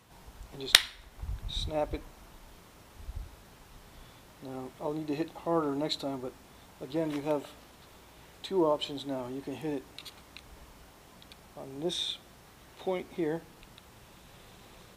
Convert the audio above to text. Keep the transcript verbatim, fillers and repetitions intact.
and just snap it. Now I'll need to hit harder next time, but again, you have two options now. You can hit it on this point here,